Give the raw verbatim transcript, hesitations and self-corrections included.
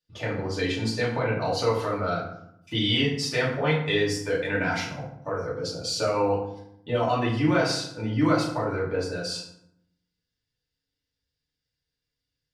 cannibalization standpoint, and also from a fee standpoint, is the international part of their business. So, you know, on the U S, in the U S part of their business,